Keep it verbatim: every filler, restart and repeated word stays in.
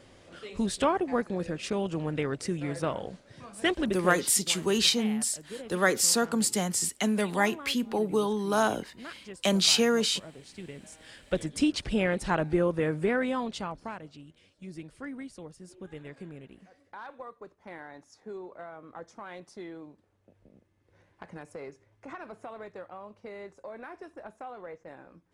who started working with her children when they were two years old. Simply because the right situations, the right circumstances, and the right people will love and cherish other students, but to teach parents how to build their very own child prodigy using free resources within their community. I work with parents who um, are trying to, how can I say, kind of accelerate their own kids, or not just accelerate them,